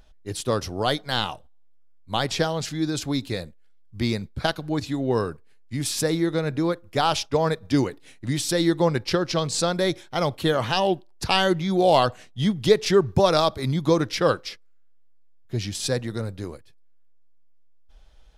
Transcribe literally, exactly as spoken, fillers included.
It starts right now. My challenge for you this weekend, be impeccable with your word. If you say you're going to do it, gosh darn it, do it. If you say you're going to church on Sunday, I don't care how tired you are, you get your butt up and you go to church because you said you're going to do it.